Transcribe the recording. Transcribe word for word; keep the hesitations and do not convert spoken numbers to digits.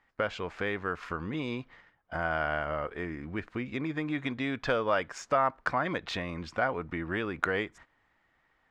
special favor for me. Uh, if we anything you can do to like stop climate change, that would be really great.